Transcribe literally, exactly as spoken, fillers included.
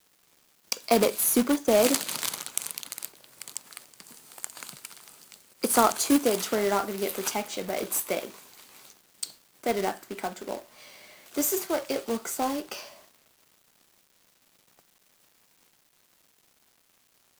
and it's super thin. It's not too thin to where you're not going to get protection, but it's thin. Thin enough to be comfortable. This is what it looks like.